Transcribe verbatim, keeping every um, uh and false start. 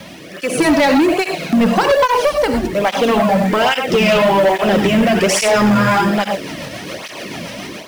que sean realmente mejores para la gente. Me imagino como un parque o una tienda que sea más...